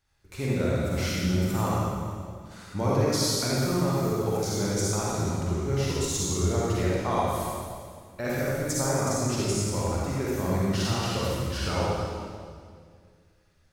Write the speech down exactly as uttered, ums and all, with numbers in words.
Kinder in verschiedenen Farben. Moldex, eine Firma für professionelles Atem- und Gehörschutzzubehör, klärt auf. F F P zwei Masken schützen vor partikelförmigen Schadstoffen wie Staub,